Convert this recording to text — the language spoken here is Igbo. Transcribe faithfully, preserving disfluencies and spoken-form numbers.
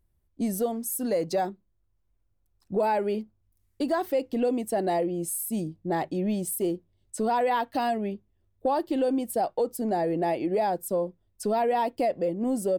Izom-Suleja. Gwari, ịgafe kilomita narị isii na iri ise, tụgharịa aka nri, kwọọ kilomita otu narị na iri atọ, tụgharịa aka ekpe n'ụzọ